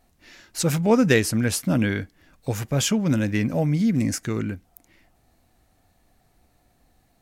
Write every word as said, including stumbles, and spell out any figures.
Så för både dig som lyssnar nu och för personerna i din omgivnings skull,